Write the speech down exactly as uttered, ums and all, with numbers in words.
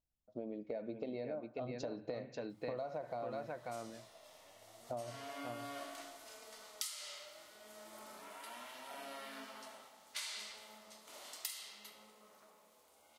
में मिलके अभी के लिए ना अभी के लिए चलते हैं चलते हैं थोड़ा सा काम थोड़ा सा काम है। हाँ हाँ